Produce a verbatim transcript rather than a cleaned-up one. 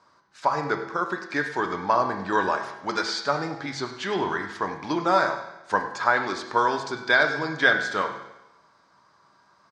Find the perfect gift for the mom in your life with a stunning piece of jewelry from Blue Nile. From timeless pearls to dazzling gemstones,